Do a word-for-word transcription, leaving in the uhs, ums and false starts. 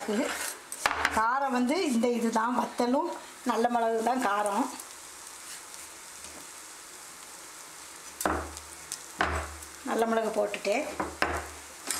காரம் வந்து இந்த இதுதான், வத்தலும் நல்ல மிளகு தான் காரம். நல்ல மிளகு போட்டுட்டு